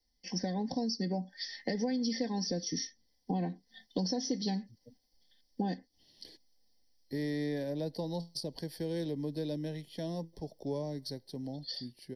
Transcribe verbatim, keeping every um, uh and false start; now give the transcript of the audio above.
Il faut faire en France, mais bon, elle voit une différence là-dessus. Voilà. Donc ça, c'est bien. Ouais. Et elle a tendance à préférer le modèle américain. Pourquoi exactement? tu, tu